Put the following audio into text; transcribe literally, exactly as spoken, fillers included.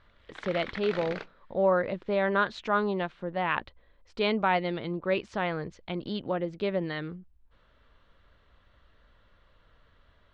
sit at table, or, if they are not strong enough for that, stand by them in great silence and eat what is given them.